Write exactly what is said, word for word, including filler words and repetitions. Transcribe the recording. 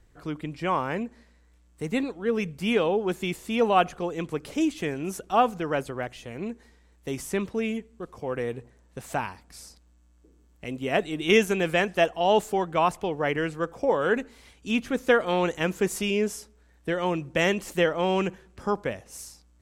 Luke and John, they didn't really deal with the theological implications of the resurrection. They simply recorded the facts. And yet, it is an event that all four gospel writers record, each with their own emphases, their own bent, their own purpose.